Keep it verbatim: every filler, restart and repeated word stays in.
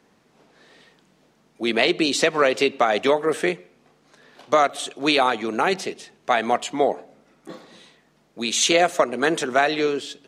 We may be separated by geography, but we are united by much more. We share fundamental values